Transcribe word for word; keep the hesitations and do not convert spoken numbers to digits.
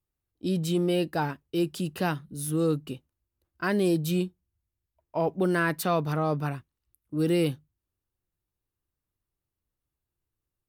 iji mee ka ekike a zuo oke. A na-eji ọkpụ na-acha ọbara ọbara were